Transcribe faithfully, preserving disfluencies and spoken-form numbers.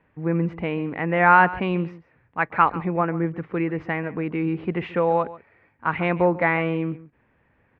women's team, and there are teams like Carlton who want to move the footy the same that we do. Hit a short, a handball game,